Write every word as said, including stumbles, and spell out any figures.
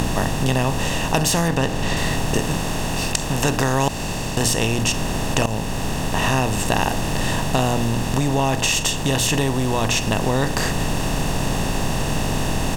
you know? I'm sorry, but the girls this age don't have that. Um, we watched, yesterday we watched Network.